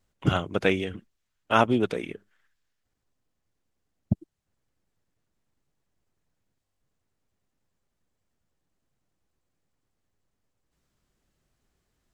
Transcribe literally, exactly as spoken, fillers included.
हाँ बताइए। आप ही बताइए।